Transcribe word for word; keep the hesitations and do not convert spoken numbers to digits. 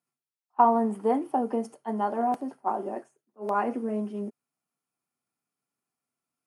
Collins then focused another of his projects, the wide-ranging